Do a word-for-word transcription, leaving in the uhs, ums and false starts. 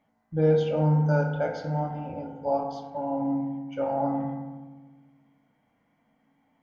Based on the taxonomy in flux from John